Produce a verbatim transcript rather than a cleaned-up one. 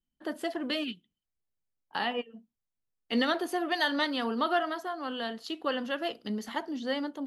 انت تسافر بين. ايوه. انما انت تسافر بين المانيا والمجر مثلا ولا التشيك ولا مش عارفه ايه، المساحات مش زي ما انت